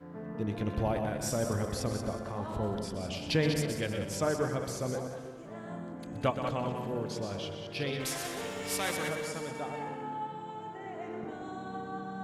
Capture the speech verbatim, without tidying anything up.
then you can apply at cyberhubsummit.com forward slash James. Again, that's cyberhubsummit.com forward slash James. cyberhubsummit dot com